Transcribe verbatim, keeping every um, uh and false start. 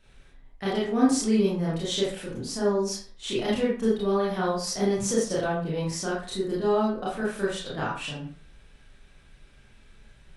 And at once leaving them to shift for themselves, she entered the dwelling house and insisted on giving suck to the dog of her first adoption.